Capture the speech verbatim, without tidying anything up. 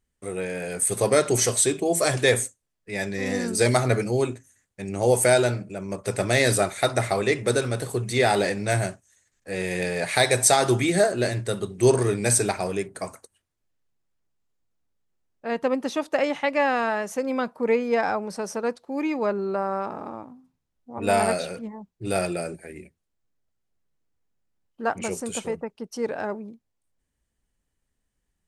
آه، في طبيعته وفي شخصيته وفي اهدافه. يعني امم. زي ما احنا بنقول ان هو فعلا لما بتتميز عن حد حواليك، بدل ما تاخد دي على انها آه، حاجة تساعده بيها، لا انت بتضر الناس اللي حواليك اكتر. آه، طب انت شفت اي حاجة سينما كورية او مسلسلات كوري ولا ولا مالكش لا فيها؟ لا لا الحقيقة لا، ما بس انت شفتش. فايتك كتير قوي.